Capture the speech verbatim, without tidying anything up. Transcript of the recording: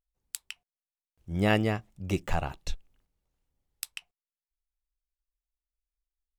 nyanya gi karat.